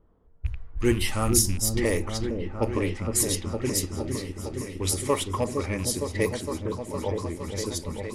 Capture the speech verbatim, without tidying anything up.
Bridge Hanson's text, Operating System Principles, was the first comprehensive textbook for operating systems.